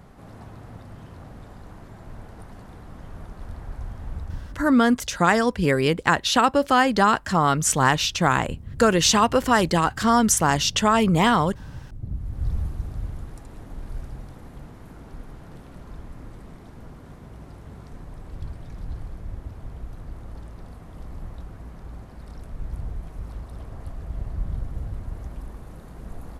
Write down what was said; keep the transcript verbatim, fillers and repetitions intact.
Per month trial period at shopify.com slash try. Go to shopify.com slash try now.